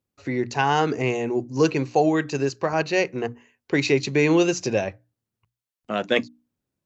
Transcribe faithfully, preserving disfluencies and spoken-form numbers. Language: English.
for your time and looking forward to this project, and I appreciate you being with us today. Uh, thanks.